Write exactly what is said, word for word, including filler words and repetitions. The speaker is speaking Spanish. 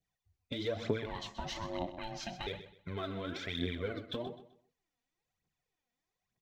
Ella fue esposa del príncipe Manuel Filiberto